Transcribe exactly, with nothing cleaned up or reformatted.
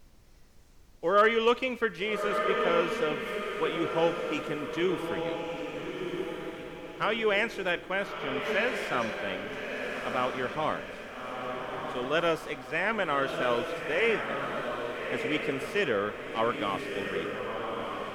Or are you looking for Jesus because of what you hope he can do for you? How you answer that question says something about your heart. So let us examine ourselves today, then, as we consider our gospel reading.